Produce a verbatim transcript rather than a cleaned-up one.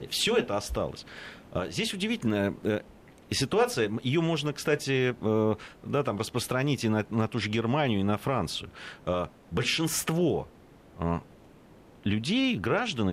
Все это осталось. Здесь удивительная ситуация. Ее можно, кстати, да, там, распространить и на, на ту же Германию, и на Францию. Большинство людей, граждан